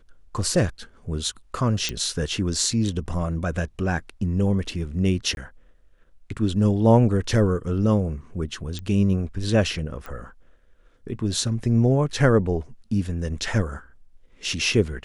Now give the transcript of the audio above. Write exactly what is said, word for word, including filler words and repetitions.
Cosette was conscious that she was seized upon by that black enormity of nature. It was no longer terror alone which was gaining possession of her. It was something more terrible even than terror. She shivered.